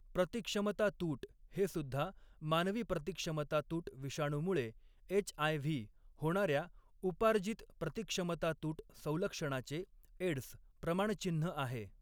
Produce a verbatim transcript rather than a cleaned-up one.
प्रतिक्षमता तूट हे सुद्धा मानवी प्रतिक्षमता तूट विषाणूमुळे एचआयव्ही होणाऱ्या उपार्जित प्रतिक्षमता तूट संलक्षणाचे एड्स प्रमाणचिन्ह आहे.